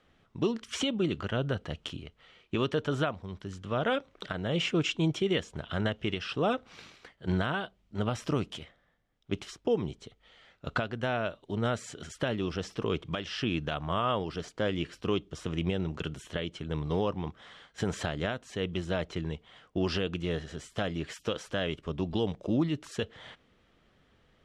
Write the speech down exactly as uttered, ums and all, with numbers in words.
Был, все были города такие. И вот эта замкнутость двора, она еще очень интересна. Она перешла на новостройки. Ведь вспомните, когда у нас стали уже строить большие дома, уже стали их строить по современным градостроительным нормам, с инсоляцией обязательной, уже где стали их ставить под углом к улице,